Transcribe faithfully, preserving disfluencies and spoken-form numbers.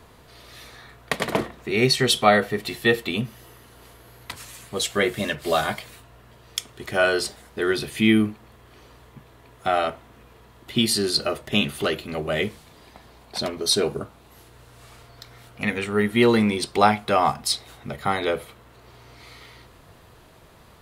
The Acer Aspire fifty fifty was spray painted black because there was a few uh, pieces of paint flaking away, some of the silver, and it was revealing these black dots that kind of